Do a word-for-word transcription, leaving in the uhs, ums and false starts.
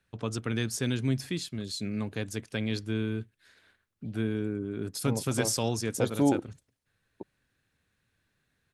podes aprender cenas muito fixe, mas não quer dizer que tenhas de, de, de, de fazer solos e etc, Mas tu, etcétera.